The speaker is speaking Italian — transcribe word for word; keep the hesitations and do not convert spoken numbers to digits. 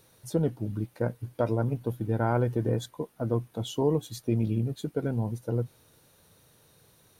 In funzione pubblica, il Parlamento federale tedesco adotta solo sistemi Linux per le nuove installazioni.